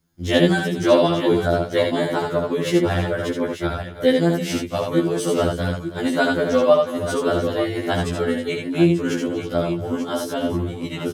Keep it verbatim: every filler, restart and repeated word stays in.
जेन्ना ती जॉबाक वयता तेन्ना तांकां पैशे भायर काडचे पडटा तेन्ना ती शिकपाकूय पयसो घालतात आनी तांकां जॉबाक खंयचो घालतले हें तांचे कडेन एक मेन प्रश्न उरता. म्हणून आजकाल भुरगीं कितें